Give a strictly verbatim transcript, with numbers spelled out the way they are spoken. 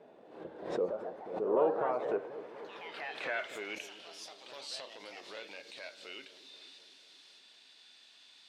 So the low cost of cat food plus supplement of redneck cat food.